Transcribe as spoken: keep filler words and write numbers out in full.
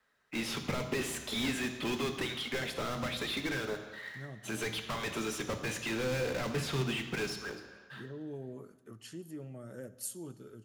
Isso para pesquisa e tudo tem que gastar bastante grana. Não, esses equipamentos assim para pesquisa é absurdo de preço mesmo. Eu, eu tive uma... É absurdo. Eu